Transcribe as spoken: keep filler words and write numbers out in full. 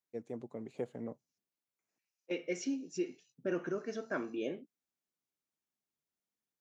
el tiempo con mi jefe, ¿no? Eh, eh, sí, sí, pero creo que eso también